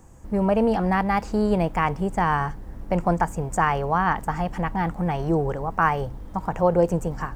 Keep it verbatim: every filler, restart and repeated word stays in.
วิวไม่ได้มีอำนาจหน้าที่ในการที่จะเป็นคนตัดสินใจว่าจะให้พนักงานคนไหนอยู่หรือว่าไปต้องขอโทษด้วยจริงๆค่ะ